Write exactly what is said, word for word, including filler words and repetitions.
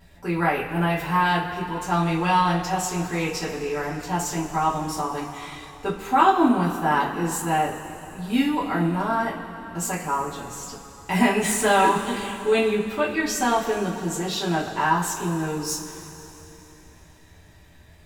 Right. And I've had people tell me, well, I'm testing creativity or I'm testing problem solving. The problem with that is that you are not a psychologist. And so when you put yourself in the position of asking those